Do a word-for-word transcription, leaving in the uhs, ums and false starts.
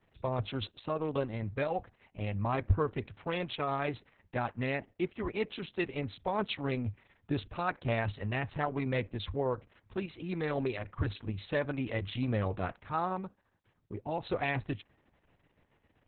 sponsors Sutherland and Belk and my perfect franchise dot net. If you're interested in sponsoring this podcast, and that's how we make this work, please email me at chris lee seventy at gmail dot com. We also ask that